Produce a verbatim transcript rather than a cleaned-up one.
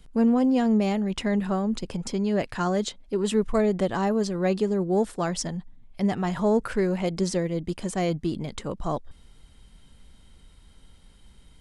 When one young man returned home to continue at college, it was reported that I was a regular Wolf Larson, and that my whole crew had deserted because I had beaten it to a pulp.